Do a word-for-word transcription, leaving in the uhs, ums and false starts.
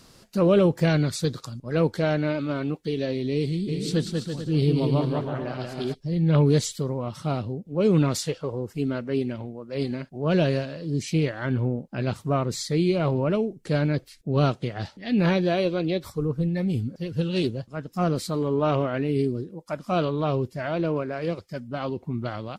ولو كان صدقا، ولو كان ما نقل إليه صدق فيه مضرة على أخيه، فإنه يستر أخاه ويناصحه فيما بينه وبينه، ولا يشيع عنه الأخبار السيئة ولو كانت واقعة، لأن هذا أيضا يدخل في النميمة في الغيبة. قد قال صلى الله عليه وقد قال الله تعالى: ولا يغتب بعضكم بعضا.